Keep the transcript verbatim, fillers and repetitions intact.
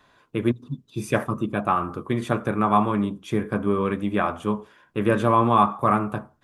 e quindi ci si affatica tanto. Quindi ci alternavamo ogni circa due ore di viaggio e viaggiavamo a quaranta,